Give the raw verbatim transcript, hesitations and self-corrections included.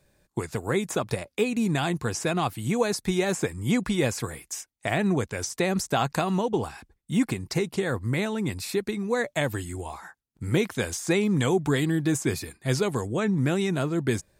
With rates up to eighty-nine percent off U S P S and U P S rates. And with the Stamps dot com mobile app, you can take care of mailing and shipping wherever you are. Make the same no-brainer decision as over one million other businesses.